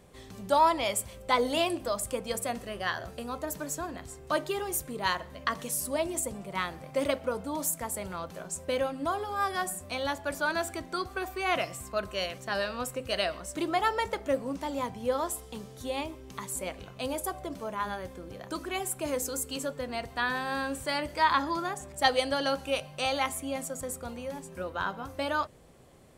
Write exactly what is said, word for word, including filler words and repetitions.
dones, talentos que Dios te ha entregado en otras personas. Hoy quiero inspirarte a que sueñes en grande, te reproduzcas en otros, pero no lo hagas en las personas que tú prefieres, porque sabemos que queremos. Primeramente, pregúntale a Dios en quién hacerlo. En esta temporada de tu vida, ¿tú crees que Jesús quiso tener tan cerca a Judas, sabiendo lo que él hacía en sus escondidas? Robaba, pero